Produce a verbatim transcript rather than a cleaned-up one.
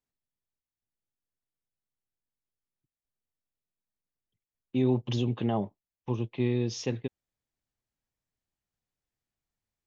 Eu presumo que não, porque sendo que